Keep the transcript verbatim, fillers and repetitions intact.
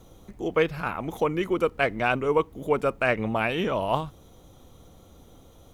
กูไปถามคนที่กูจะแต่งงานด้วยว่ากูควรจะแต่งไหมหรอ